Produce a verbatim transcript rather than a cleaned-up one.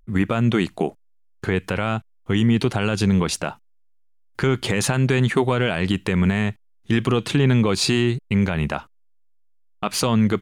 위반도 있고 그에 따라 의미도 달라지는 것이다. 그 계산된 효과를 알기 때문에 일부러 틀리는 것이 인간이다. 앞서 언급한